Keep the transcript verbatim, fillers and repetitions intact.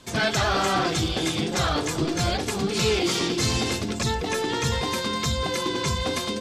सदाई गाऊन तू येई